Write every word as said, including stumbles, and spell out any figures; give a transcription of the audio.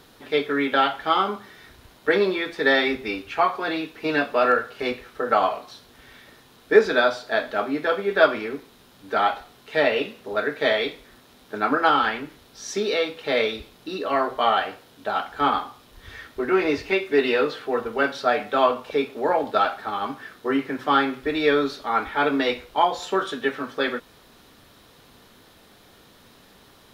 Cakery dot com, bringing you today the chocolatey peanut butter cake for dogs. Visit us at w w w dot k, the letter K, the number nine, C A K E R Y dot com. We're doing these cake videos for the website dog cake world dot com, where you can find videos on how to make all sorts of different flavored